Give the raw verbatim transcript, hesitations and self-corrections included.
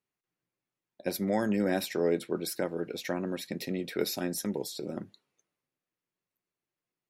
As more new asteroids were discovered, astronomers continued to assign symbols to them.